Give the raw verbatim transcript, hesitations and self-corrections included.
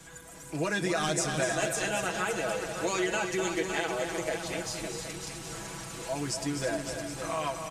What are the what odds are the of that? Let's end on a high note. Well, you're not doing good now. I think I jinxed you. You always do that. Oh.